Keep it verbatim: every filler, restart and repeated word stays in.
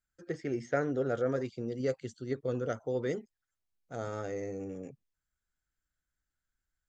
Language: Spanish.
especializando en la rama de ingeniería que estudié cuando era joven, ah, en